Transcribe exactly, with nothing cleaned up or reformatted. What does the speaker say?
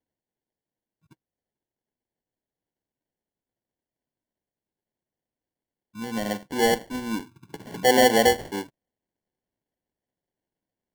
Ini nanti ya si kita lagi